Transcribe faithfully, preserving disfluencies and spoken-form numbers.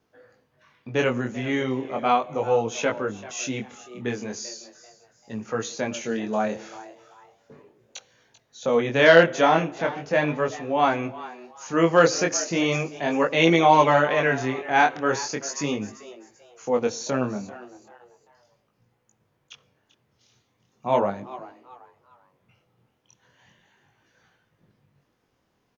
bit of review about the whole shepherd-sheep business in first century life. So you there? John chapter ten, verse one through verse sixteen, and we're aiming all of our energy at verse sixteen for the sermon. All right.